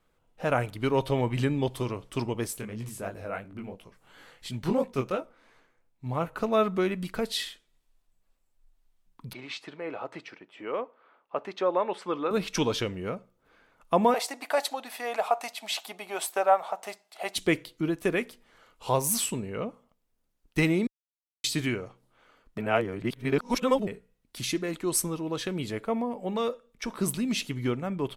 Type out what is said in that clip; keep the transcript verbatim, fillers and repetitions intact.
Herhangi bir otomobilin motoru, turbo beslemeli dizel herhangi bir motor. Şimdi bu noktada markalar böyle birkaç geliştirmeyle Hatch üretiyor. Hatch'i alan o sınırlara hiç ulaşamıyor. Ama işte birkaç modifiyeyle Hatch'miş gibi gösteren Hatch hatchback üreterek hazzı sunuyor. Deneyim geliştiriyor. Kişi belki o sınıra ulaşamayacak ama ona çok hızlıymış gibi görünen bir otomobil